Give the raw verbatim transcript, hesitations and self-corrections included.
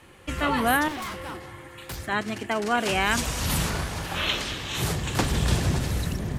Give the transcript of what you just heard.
Kita war. Saatnya kita war ya.